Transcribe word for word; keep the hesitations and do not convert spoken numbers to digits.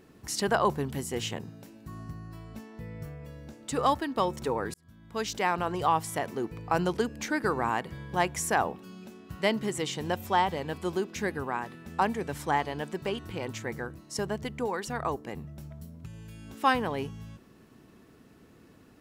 to the open position. To open both doors, push down on the offset loop on the loop trigger rod like so. Then position the flat end of the loop trigger rod under the flat end of the bait pan trigger so that the doors are open. Finally,